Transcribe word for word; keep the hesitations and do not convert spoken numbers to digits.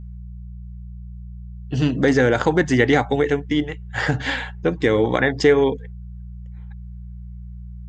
Bây giờ là không biết gì là đi học công nghệ thông tin ấy. Giống kiểu bọn em trêu